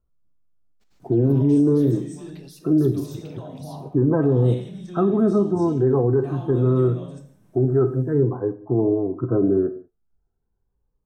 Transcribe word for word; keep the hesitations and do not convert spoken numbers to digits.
공연을 끝내주시죠. 옛날에 한국에서도 내가 어렸을 때는 공기가 굉장히 맑고, 그다음에